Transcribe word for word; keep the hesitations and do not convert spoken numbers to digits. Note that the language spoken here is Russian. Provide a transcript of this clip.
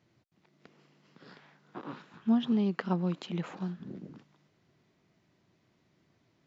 можно игровой телефон